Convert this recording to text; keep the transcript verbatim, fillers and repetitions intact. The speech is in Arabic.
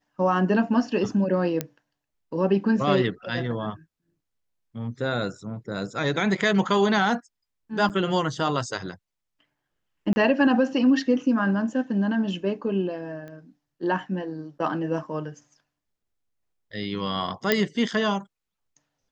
هو عندنا في مصر اسمه رايب، وهو بيكون سايب رايب، كده ايوه. تمام. ممتاز ممتاز، ايضا عندك هاي المكونات، مم. باقي الامور ان شاء الله سهله. انت عارف انا بس ايه مشكلتي مع المنسف؟ ان انا مش باكل آه، لحم الضأن ده خالص. ايوه طيب، في خيار.